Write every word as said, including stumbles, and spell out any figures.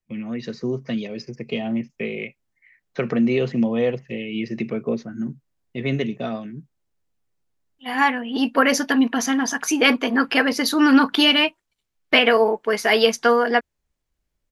¿no? Y se asustan y a veces se quedan este, sorprendidos sin moverse y ese tipo de cosas, ¿no? Es bien delicado, ¿no? Claro, y por eso también pasan los accidentes, ¿no? Que a veces uno no quiere, pero pues ahí es todo, la